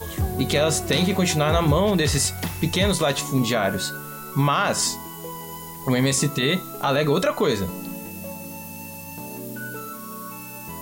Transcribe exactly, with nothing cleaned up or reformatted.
e que elas têm que continuar na mão desses pequenos latifundiários. Mas o M S T alega outra coisa.